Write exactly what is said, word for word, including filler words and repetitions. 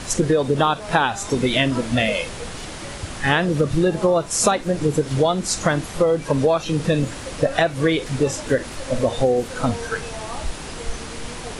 The bill did not pass till the end of May. And the political excitement was at once transferred from Washington to every district of the whole country.